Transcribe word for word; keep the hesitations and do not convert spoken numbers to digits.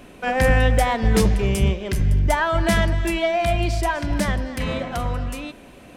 World and looking down on creation and the only